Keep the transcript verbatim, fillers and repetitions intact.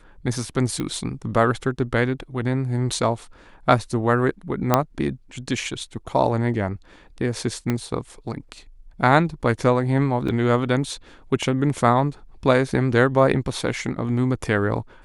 Missus Bensusan, the barrister debated within himself as to whether it would not be judicious to call in again the assistance of Link, and, by telling him of the new evidence which had been found, place him thereby in possession of new material